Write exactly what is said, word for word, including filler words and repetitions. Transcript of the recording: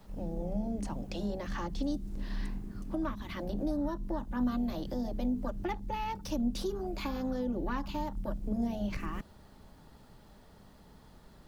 อืมสองที่นะคะที่นี่คุณหมอขอถามนิดนึงว่าปวดประมาณไหนเอ่ยเป็นปวดแปรบๆเข็มทิ่มแทงเลยหรือว่าแค่ปวดเมื่อยคะ